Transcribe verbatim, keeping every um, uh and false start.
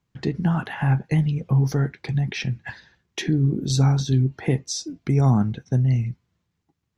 did not have any overt connection to ZaSu Pitts beyond the name.